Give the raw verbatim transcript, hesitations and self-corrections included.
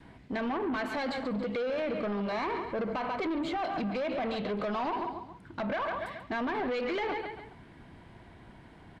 நம்ம மசாஜ் கொடுத்துட்டே இருக்கணுங்க. ஒரு பத்து நிமிஷம் இப்படியே பண்ணிட்டு இருக்கணும். அப்புறம் நம்ம ரெகுலர்